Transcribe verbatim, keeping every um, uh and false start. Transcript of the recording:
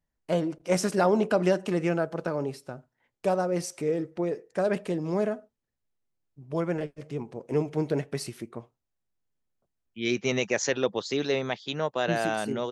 El- esa es la única habilidad que le dieron al protagonista. Cada vez que él puede, cada vez que él muera, vuelve en el tiempo, en un punto en específico. Y ahí tiene que hacer lo posible, me imagino, Sí, sí, para no, sí.